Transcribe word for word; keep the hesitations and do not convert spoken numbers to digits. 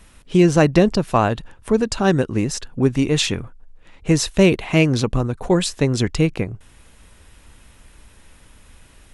He is identified, for the time at least, with the issue. His fate hangs upon the course things are taking.